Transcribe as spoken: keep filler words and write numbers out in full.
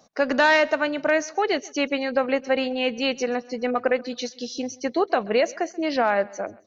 Когда этого не происходит, степень удовлетворения деятельностью демократических институтов резко снижается.